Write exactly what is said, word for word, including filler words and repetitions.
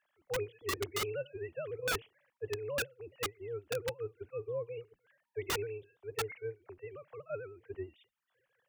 Und wir beginnen natürlich damit euch mit den neuesten Tech News der Woche zu versorgen, beginnend mit dem schönsten Thema von allem für dich.